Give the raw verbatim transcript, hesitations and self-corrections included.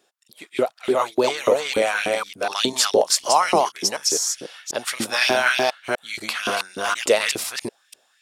you're, you're aware of where the line slots are in your business, and from there you can identify